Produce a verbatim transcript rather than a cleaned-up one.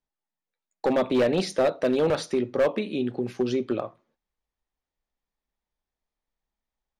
Com a pianista tenia un estil propi i inconfusible.